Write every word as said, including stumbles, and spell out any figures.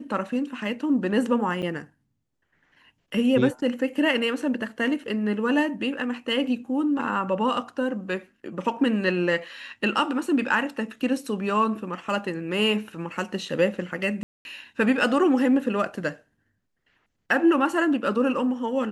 الطرفين في حياتهم بنسبة معينة. هي بس أكيد. الفكرة ان هي مثلا بتختلف، ان الولد بيبقى محتاج يكون مع باباه اكتر ب- بحكم ان ال... الاب مثلا بيبقى عارف تفكير الصبيان في مرحلة ما، في مرحلة الشباب، في الحاجات دي، فبيبقى دوره مهم في الوقت ده. قبله مثلا بيبقى دور الام هو